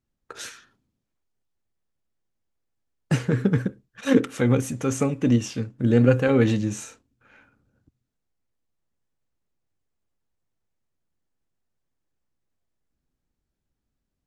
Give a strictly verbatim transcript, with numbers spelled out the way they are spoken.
Foi uma situação triste. Me lembro até hoje disso.